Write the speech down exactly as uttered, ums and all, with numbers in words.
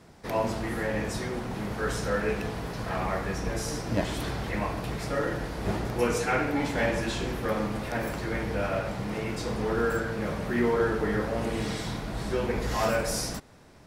Problems we ran into when we first started uh, our business, yeah. which came off of Kickstarter, was how did we transition from kind of doing the made to order, you know, pre-order where you're only building products